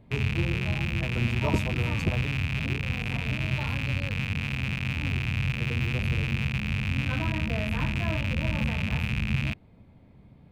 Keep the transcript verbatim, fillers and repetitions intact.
Elle donne du beurre sur, le, sur la vigne. Elle donne du beurre sur la vigne.